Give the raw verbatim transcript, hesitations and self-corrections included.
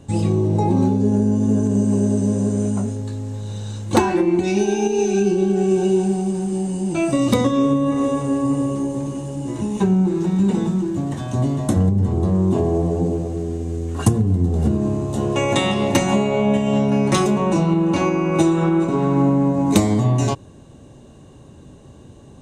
Like me,